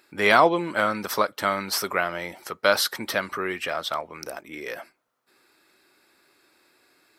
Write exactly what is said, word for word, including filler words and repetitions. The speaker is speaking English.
The album earned the Flecktones the Grammy for Best Contemporary Jazz Album that year.